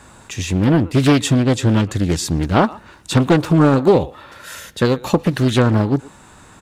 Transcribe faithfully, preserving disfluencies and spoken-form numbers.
주시면 디제이 천이가 전화를 드리겠습니다. 잠깐 통화하고 제가 커피 두 잔하고